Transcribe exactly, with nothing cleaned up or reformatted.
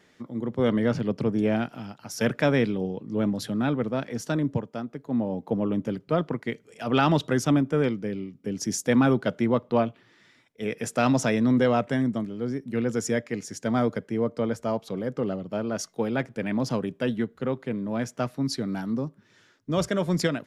Un grupo de amigas el otro día a- acerca de lo, lo emocional, ¿verdad? Es tan importante como, como lo intelectual, porque hablábamos precisamente del, del- del sistema educativo actual. Eh, estábamos ahí en un debate en donde les- yo les decía que el sistema educativo actual está obsoleto. La verdad, la escuela que tenemos ahorita yo creo que no está funcionando. No es que no funcione,